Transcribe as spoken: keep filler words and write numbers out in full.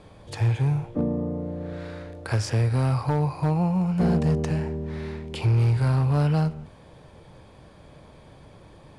てる風が頬を撫でて君が笑って